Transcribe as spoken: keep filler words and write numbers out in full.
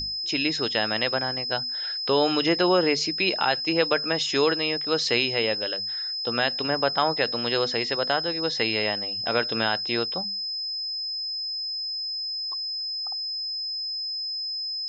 Chilli सोचा है मैंने बनाने का। तो मुझे तो वो रेसिपी आती है, बट मैं श्योर नहीं हूँ कि वो सही है या गलत। तो मैं तुम्हें बताऊं क्या, तुम मुझे वो सही से बता दो कि वो सही है या नहीं, अगर तुम्हें आती हो तो।